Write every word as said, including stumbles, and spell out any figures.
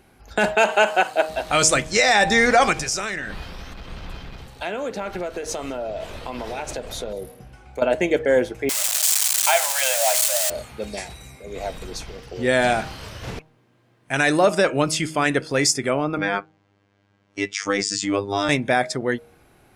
I was like, yeah, dude, I'm a designer. I know we talked about this on the on the last episode, but I think it bears repeating. I really like the, the map that we have for this real. Yeah. And I love that once you find a place to go on the map, it traces you a line back to where